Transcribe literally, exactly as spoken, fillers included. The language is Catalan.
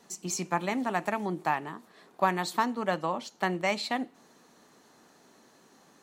I si parlem de la tramuntana, quan es fan duradors tendeixen